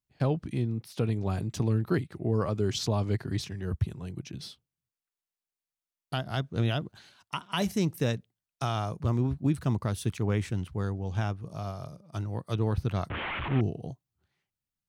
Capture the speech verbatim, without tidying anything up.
help in studying Latin to learn Greek or other Slavic or Eastern European languages? I, I, I mean, I, I think that, uh, I mean, we've come across situations where we'll have uh, an, or, an Orthodox school,